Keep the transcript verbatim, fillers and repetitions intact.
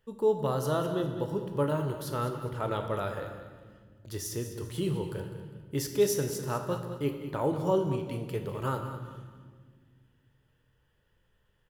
को बाजार में बहुत बड़ा नुकसान उठाना पड़ा है, जिससे दुखी होकर इसके संस्थापक एक टाउन हॉल मीटिंग के दौरान